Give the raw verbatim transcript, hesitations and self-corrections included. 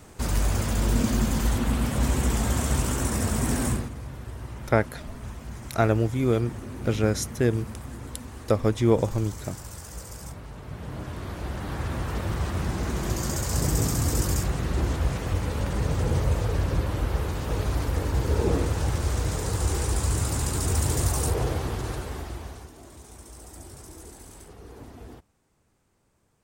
Tak, ale mówiłem, że z tym to chodziło o chomika.